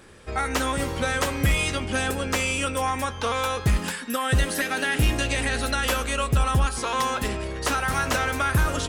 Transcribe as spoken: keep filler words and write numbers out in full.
I know you play with me, don't play with me, you know I'm a thug. 너의 냄새가 날 힘들게 해서 나 여기로 떠나왔어. 사랑한다는 말 하고 싶어.